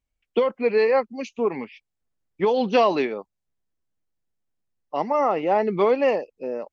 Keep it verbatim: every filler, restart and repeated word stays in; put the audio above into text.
dört liraya yakmış durmuş. Yolcu alıyor. Ama yani böyle e,